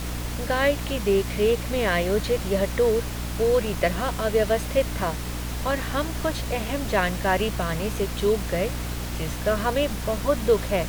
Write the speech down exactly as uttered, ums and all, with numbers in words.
Guide की देखरेख में आयोजित यह टूर पूरी तरह अव्यवस्थित था और हम कुछ अहम जानकारी पाने से चूक गए जिसका हमें बहुत दुख है।